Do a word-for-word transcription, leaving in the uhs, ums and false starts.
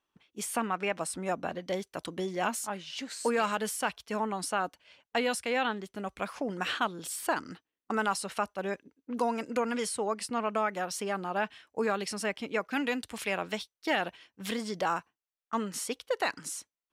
i samma veva som jag började dejta Tobias. Ja, just det. Och jag hade sagt till honom så att jag ska göra en liten operation med halsen. Men alltså fattar du, gången, då när vi sågs några dagar senare och jag liksom så jag, jag kunde inte på flera veckor vrida ansiktet ens.